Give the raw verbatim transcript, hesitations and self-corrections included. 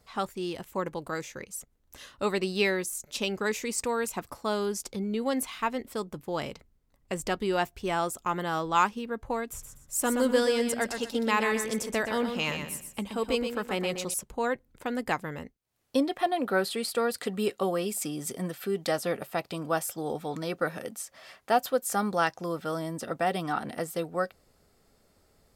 healthy, affordable groceries. Over the years, chain grocery stores have closed and new ones haven't filled the void. As W F P L's Amina Elahi reports, some, some Louisvillians are, are taking matters into their, their own hands, hands and hoping, hoping for financial support from the government. Independent grocery stores could be oases in the food desert affecting West Louisville neighborhoods. That's what some Black Louisvillians are betting on as they work